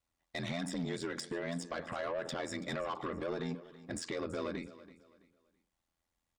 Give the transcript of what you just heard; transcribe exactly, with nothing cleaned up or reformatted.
Enhancing user experience by prioritizing interoperability and scalability.